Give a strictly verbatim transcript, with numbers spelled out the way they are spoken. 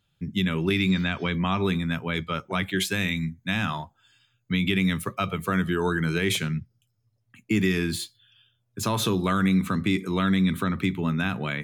you know, leading in that way, modeling in that way. But like you're saying now, I mean, getting in, up in front of your organization, it is, it's also learning from pe- learning in front of people in that way.